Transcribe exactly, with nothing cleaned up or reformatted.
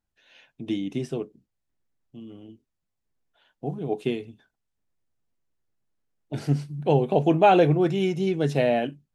ดีที่สุดอืมโอ้ยโอเคโอ้ขอบคุณมากเลยคุณอุ้ยที่ที่มาแชร์